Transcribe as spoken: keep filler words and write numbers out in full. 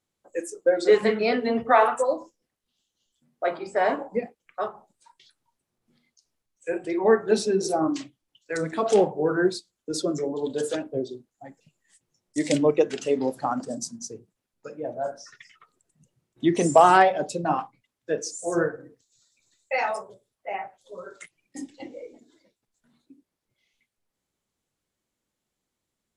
It's there's. Does it end in Chronicles, like you said? Yeah. Oh. The, the or this is um. There's a couple of orders. This one's a little different. There's a like, you can look at the table of contents and see. But yeah, that's you can buy a Tanakh that's ordered. Spell that word.